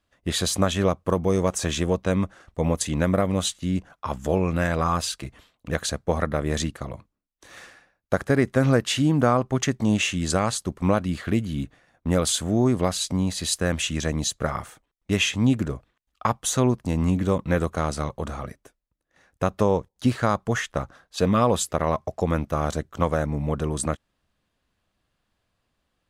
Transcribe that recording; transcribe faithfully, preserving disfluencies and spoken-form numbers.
jež se snažila probojovat se životem pomocí nemravností a volné lásky, jak se pohrdavě říkalo. Tak tedy tenhle čím dál početnější zástup mladých lidí měl svůj vlastní systém šíření zpráv, jež nikdo, absolutně nikdo nedokázal odhalit. Tato tichá pošta se málo starala o komentáře k novému modelu značky.